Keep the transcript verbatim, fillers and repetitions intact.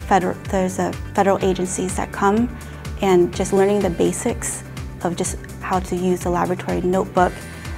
Federal, there's a federal agencies that come, and just learning the basics of just how to use the laboratory notebook